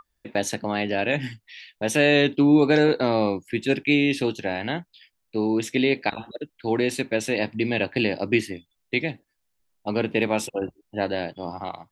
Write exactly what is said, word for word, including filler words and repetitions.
पैसा कमाए जा रहे हैं। वैसे तू अगर फ्यूचर की सोच रहा है ना, तो इसके लिए काम कर, थोड़े से पैसे एफडी में रख ले अभी से। ठीक है, अगर तेरे पास ज्यादा है तो हाँ।